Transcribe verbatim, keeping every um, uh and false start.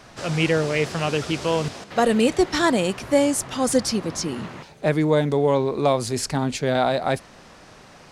a meter away from other people. But amid the panic, there's positivity. Everywhere in the world loves this country. I, I